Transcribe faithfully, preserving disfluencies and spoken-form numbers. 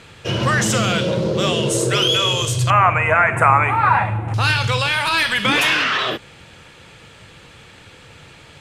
Person, little snot-nosed Tommy. Hi, Tommy. Hi. Hi, Uncle Larry. Hi, everybody.